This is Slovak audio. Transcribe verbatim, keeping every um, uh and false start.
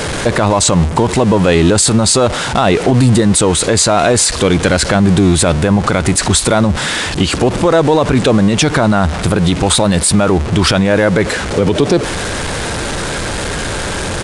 Taká hlasom Kotlebovej el es en es a aj odídencov z es a es, ktorí teraz kandidujú za Demokratickú stranu. Ich podpora bola pritom nečakaná, tvrdí poslanec Smeru Dušan Jariabek. Lebo toto je